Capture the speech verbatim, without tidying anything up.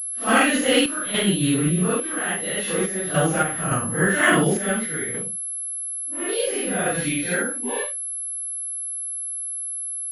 Find a state for any you when you book direct at choice hotels dot com, where travels come true. What do you think about the future?